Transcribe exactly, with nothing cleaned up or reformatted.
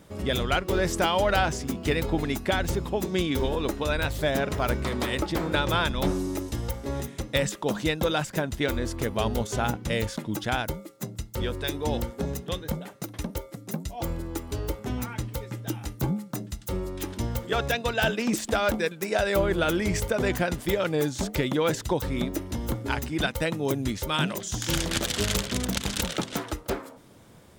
Y a lo largo de esta hora, si quieren comunicarse conmigo, lo pueden hacer para que me echen una mano escogiendo las canciones que vamos a escuchar. Yo tengo... ¿Dónde está? Oh, aquí está. Yo tengo la lista del día de hoy, la lista de canciones que yo escogí. Aquí la tengo en mis manos.